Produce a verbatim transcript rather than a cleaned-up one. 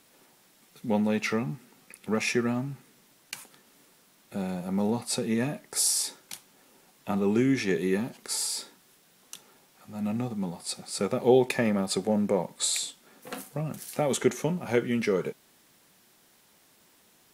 one Latron, Reshiram, uh, a Melotta E X, and a Lugia E X, and then another Melotta. So that all came out of one box. Right, that was good fun. I hope you enjoyed it.